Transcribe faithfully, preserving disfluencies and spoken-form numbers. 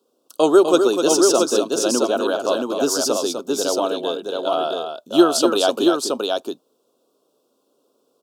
Oh, real quickly, oh, real quick, this, oh, is real something, this is something. I knew we got to wrap up. This is something that I wanted to. That I wanted to. You're somebody. I could. You're somebody I could.